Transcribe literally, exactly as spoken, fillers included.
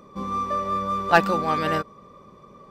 like a woman in